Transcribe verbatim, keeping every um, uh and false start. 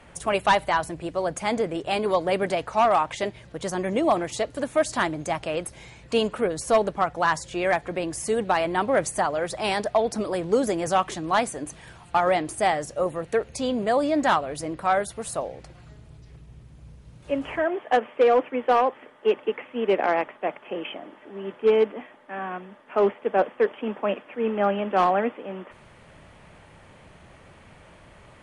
twenty-five thousand people attended the annual Labor Day car auction, which is under new ownership for the first time in decades. Dean Cruz sold the park last year after being sued by a number of sellers and ultimately losing his auction license. R M says over thirteen million dollars in cars were sold. In terms of sales results, it exceeded our expectations. We did um, post about thirteen point three million dollars in